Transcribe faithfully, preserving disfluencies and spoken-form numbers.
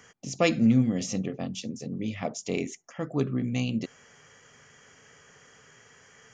Despite numerous interventions and rehab stays, Kirkwood remained